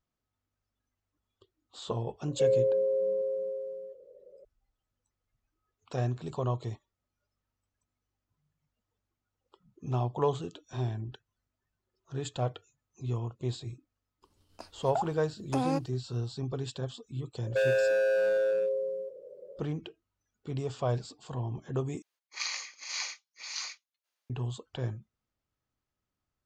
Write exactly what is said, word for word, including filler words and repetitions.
So uncheck it, then click on OK. Now close it and restart your P C. So hopefully guys, using these uh, simple steps you can fix print P D F files from Adobe Windows ten.